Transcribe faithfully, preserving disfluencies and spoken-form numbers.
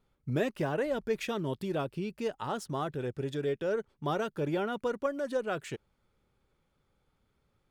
મેં ક્યારેય અપેક્ષા નહોતી રાખી કે આ સ્માર્ટ રેફ્રિજરેટર મારા કરિયાણા પર પણ નજર રાખશે.